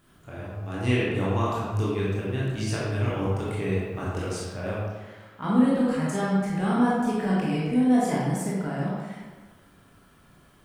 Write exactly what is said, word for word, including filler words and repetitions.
까요? 만일 영화 감독이었다면 이 장면을 어떻게 만들었을까요? 아무래도 가장 드라마틱하게 표현하지 않았을까요?